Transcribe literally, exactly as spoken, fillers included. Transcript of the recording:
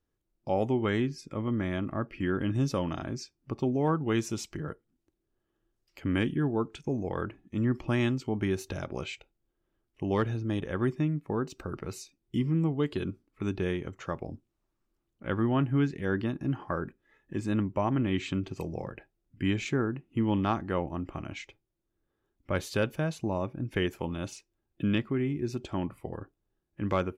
All the ways of a man are pure in his own eyes, but the Lord weighs the spirit. Commit your work to the Lord, and your plans will be established. The Lord has made everything for its purpose, even the wicked for the day of trouble. Everyone who is arrogant in heart is an abomination to the Lord. Be assured he will not go unpunished. By steadfast love and faithfulness, iniquity is atoned for, and by the